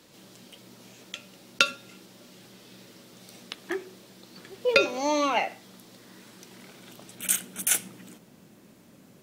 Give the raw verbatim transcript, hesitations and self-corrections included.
More.